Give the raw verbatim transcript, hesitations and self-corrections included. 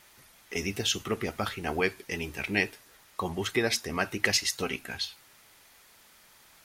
Edita su propia página web en Internet con búsquedas temáticas históricas.